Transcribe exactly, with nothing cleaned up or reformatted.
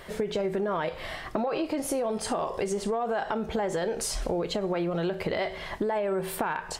the fridge overnight. And what you can see on top is this rather unpleasant, or whichever way you want to look at it, layer of fat.